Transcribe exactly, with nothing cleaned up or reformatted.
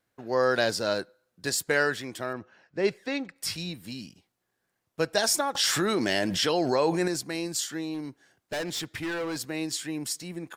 word as a disparaging term, they think T V. But that's not true, man. Joe Rogan is mainstream. Ben Shapiro is mainstream. Stephen